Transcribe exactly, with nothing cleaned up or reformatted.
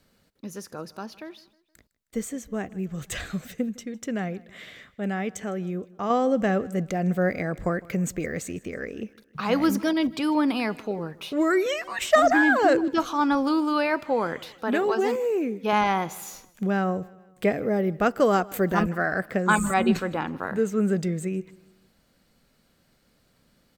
Is this Ghostbusters? This is what we will delve into tonight when I tell you all about the Denver airport conspiracy theory. I was going to do an airport. Were you? Shut up! I was going to do the Honolulu airport, but no it wasn't. Way. Yes. Well, get ready. Buckle up for Denver. I'm, I'm ready for Denver. This one's a doozy.